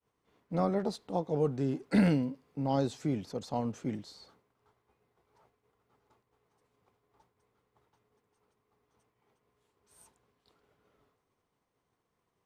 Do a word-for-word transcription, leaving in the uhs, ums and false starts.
Now, let us talk about the noise fields or sound fields.